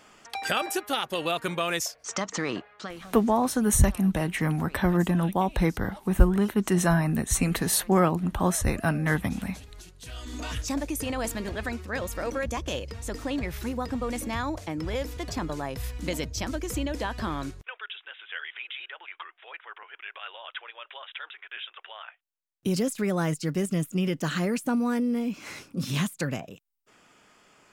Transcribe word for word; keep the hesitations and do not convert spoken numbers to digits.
Come to Papa welcome bonus. Step three. Play. The walls of the second bedroom were covered in a wallpaper with a livid design that seemed to swirl and pulsate unnervingly. Chumba Casino has been delivering thrills for over a decade. So claim your free welcome bonus now and live the Chumba life. Visit Chumba Casino dot com. No purchase necessary. V G W Group. Void where prohibited by law. twenty-one plus. Terms and conditions apply. You just realized your business needed to hire someone yesterday.